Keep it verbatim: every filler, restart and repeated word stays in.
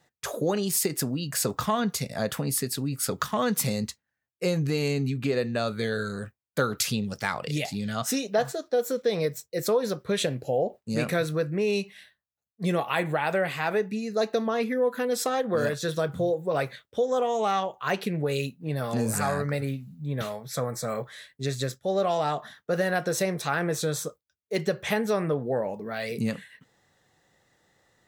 twenty-six weeks of content, uh, twenty-six weeks of content, and then you get another thirteen without it. Yeah. You know, see, that's a, that's the thing. It's it's always a push and pull yeah. because with me, you know, I'd rather have it be like the My Hero kind of side where yeah. it's just like pull, like pull it all out. I can wait, you know, exactly. however many, you know, so and so, just just pull it all out. But then at the same time, it's just it depends on the world, right? Yeah.